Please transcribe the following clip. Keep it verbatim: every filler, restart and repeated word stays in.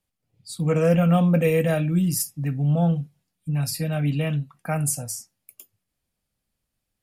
Su verdadero nombre era Louis de Beaumont, y nació en Abilene, Kansas.